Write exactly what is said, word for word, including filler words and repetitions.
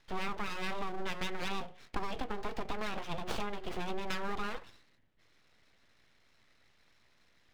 también para darle una mano a él. Porque ahorita con todo este tema de las elecciones que se vienen ahora,